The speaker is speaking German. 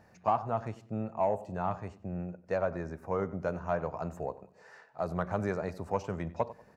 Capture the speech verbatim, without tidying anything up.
Sprachnachrichten auf die Nachrichten derer, der sie folgen, dann halt auch antworten. Also man kann sich das eigentlich so vorstellen wie ein Pod.